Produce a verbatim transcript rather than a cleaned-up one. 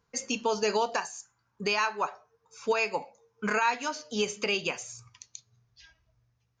Tres tipos de gotas: de agua, fuego, rayos y estrellas.